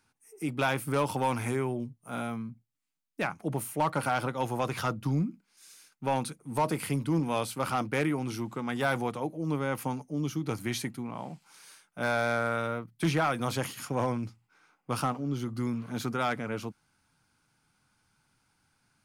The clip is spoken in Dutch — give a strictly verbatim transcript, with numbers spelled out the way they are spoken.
ik blijf wel gewoon heel um, ja, oppervlakkig eigenlijk over wat ik ga doen. Want wat ik ging doen was, we gaan Barry onderzoeken. Maar jij wordt ook onderwerp van onderzoek. Dat wist ik toen al. Uh, dus ja, dan zeg je gewoon, we gaan onderzoek doen. En zodra ik een resultaat...